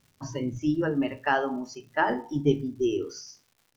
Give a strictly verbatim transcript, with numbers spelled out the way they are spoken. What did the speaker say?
sencillo al mercado musical y de videos.